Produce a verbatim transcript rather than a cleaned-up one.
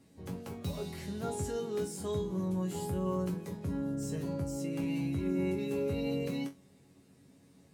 Bak nasıl solmuştur sensiz.